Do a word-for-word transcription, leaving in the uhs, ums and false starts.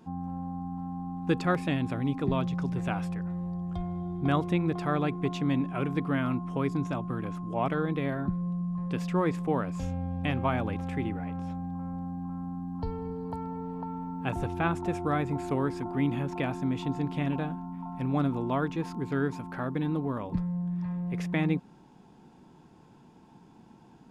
The tar sands are an ecological disaster. Melting the tar-like bitumen out of the ground poisons Alberta's water and air, destroys forests, and violates treaty rights. As the fastest rising source of greenhouse gas emissions in Canada and one of the largest reserves of carbon in the world, expanding